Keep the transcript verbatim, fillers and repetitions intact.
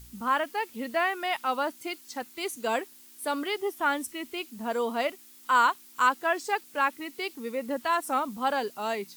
भारतक हृदयमे अवस्थित छत्तीसगढ़ समृद्ध सांस्कृतिक धरोहरि आ आकर्षक प्राकृतिक विविधतासँ भरल अछि।